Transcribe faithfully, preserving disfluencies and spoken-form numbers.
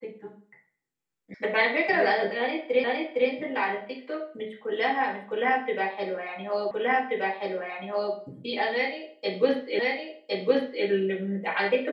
تيك توك. بس على فكرة الأغاني الترند الأغاني الترند اللي على التيك توك مش كلها مش كلها بتبقى حلوة، يعني هو كلها بتبقى حلوة يعني هو في أغاني الجزء أغاني الجزء اللي على التيك توك